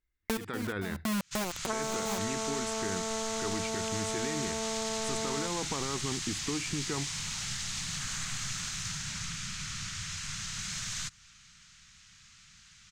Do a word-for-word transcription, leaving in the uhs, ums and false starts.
и так далее. Это непольское, в кавычках, население составляло по разным источникам